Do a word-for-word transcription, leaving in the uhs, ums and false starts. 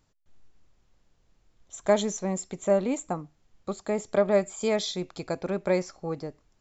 скажи своим специалистам пускай исправляют все ошибки которые происходят